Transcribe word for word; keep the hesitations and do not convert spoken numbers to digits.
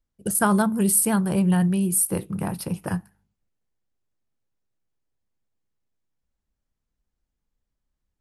Sağlam Hristiyanla evlenmeyi isterim gerçekten.